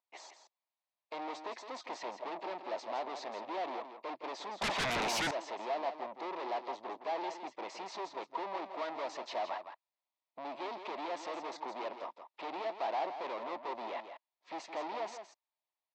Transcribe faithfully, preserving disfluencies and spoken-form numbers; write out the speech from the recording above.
En los textos que se encuentran plasmados en el diario, el presunto homicida serial apuntó relatos brutales y precisos de cómo y cuándo acechaba. Miguel quería ser descubierto, quería parar pero no podía. Fiscalías